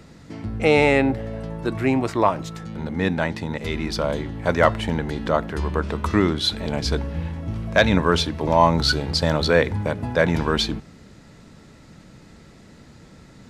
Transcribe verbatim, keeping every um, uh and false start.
And the dream was launched. In the mid nineteen eighties, I had the opportunity to meet Doctor Roberto Cruz, and I said, that university belongs in San Jose. That, that university